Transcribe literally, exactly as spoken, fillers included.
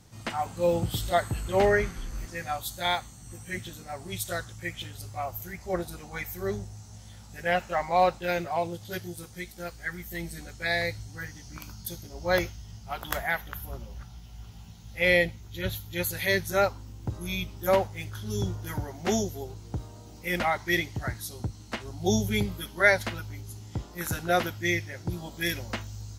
I'll go start the dooring, and then I'll stop the pictures and I'll restart the pictures about three quarters of the way through. Then after I'm all done, all the clippings are picked up, everything's in the bag, ready to be taken away, I'll do an after photo. And just, just a heads up, we don't include the removal in our bidding price. So removing the grass clippings is another bid that we will bid on.